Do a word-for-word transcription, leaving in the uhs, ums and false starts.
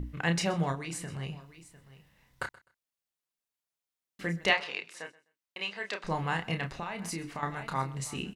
until more recently. For decades since getting her diploma in applied zoopharmacognosy,